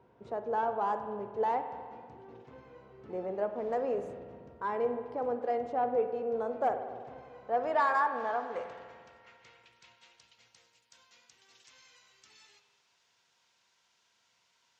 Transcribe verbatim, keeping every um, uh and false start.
देशातला वाद मिटलाय. देवेंद्र फडणवीस आणि मुख्यमंत्र्यांच्या भेटीनंतर रवी राणा नरमले.